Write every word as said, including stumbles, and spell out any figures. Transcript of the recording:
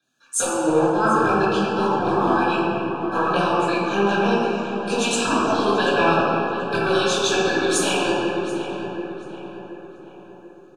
So, on on the people who are already burned out pre-pandemic, could you talk a little bit about the relationship that you're saying